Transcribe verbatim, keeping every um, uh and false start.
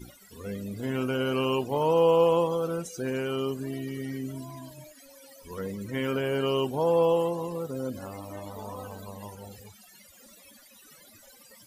Bring me little water, Sylvie. Bring me little water now.